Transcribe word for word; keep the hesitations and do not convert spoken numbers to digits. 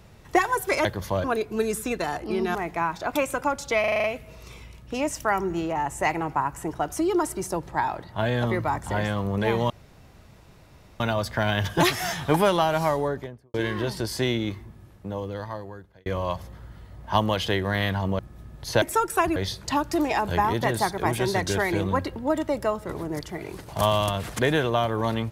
That must be sacrifice. When you, when you see that, you know. Oh my gosh. Okay, so Coach Jay, he is from the uh, Saginaw Boxing Club, so you must be so proud I am, of your boxers. I am. When yeah. they won, when I was crying. They put a lot of hard work into it, and just to see, you know, their hard work pay off, how much they ran, how much. It's so exciting. Talk to me about like that just, sacrifice and that training. What do, what did they go through when they're training? Uh, they did a lot of running.